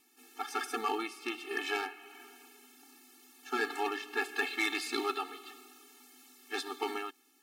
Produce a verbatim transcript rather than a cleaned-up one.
tak sa chceme uistiť, že čo je dôležité v tej chvíli si uvedomiť, že sme pomenuli